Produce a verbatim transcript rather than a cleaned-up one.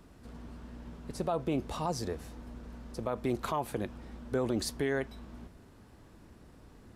It's about being positive. It's about being confident, building spirit,